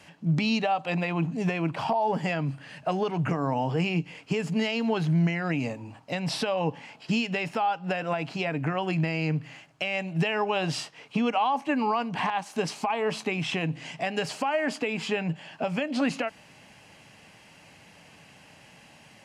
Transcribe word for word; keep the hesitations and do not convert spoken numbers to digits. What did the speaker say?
beat up, and they would they would call him a little girl. He his name was Marion, and so he they thought that like he had a girly name. And there was, he would often run past this fire station, and this fire station eventually started